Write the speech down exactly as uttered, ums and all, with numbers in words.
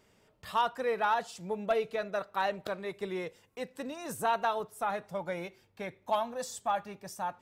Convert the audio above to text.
ठाकरे राज मुंबई के अंदर कायम करने के लिए इतनी ज्यादा उत्साहित हो गई कि कांग्रेस पार्टी के साथ